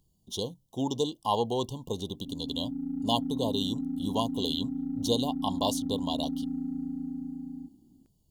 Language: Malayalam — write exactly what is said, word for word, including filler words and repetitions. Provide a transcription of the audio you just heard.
ച്ച് കൂടുതൽ അവബോധം പ്രചരിപ്പിക്കുന്നതിന് നാട്ടുകാരെയും യുവാക്കളെയും ജല അംബാസിഡർമാരാക്കി.